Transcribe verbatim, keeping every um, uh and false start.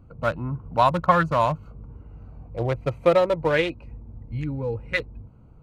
button while the car's off, and with the foot on the brake, you will hit